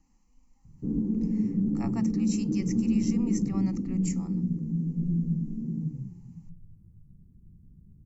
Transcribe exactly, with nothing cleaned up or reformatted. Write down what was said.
Как отключить детский режим, если он отключен?